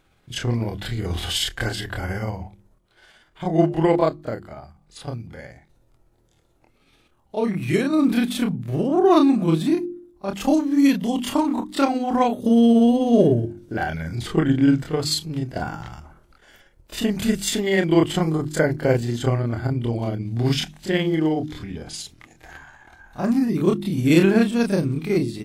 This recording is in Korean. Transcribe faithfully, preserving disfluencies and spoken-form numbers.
전 어떻게 여섯 시까지 가요? 하고 물어봤다가 선배, 아, 얘는 대체 뭐라는 거지? 아, 저 위에 노천극장 오라고! 라는 소리를 들었습니다. 팀피칭의 노천극장까지 저는 한동안 무식쟁이로 불렸습니다. 아니, 이것도 이해를 해줘야 되는 게 이제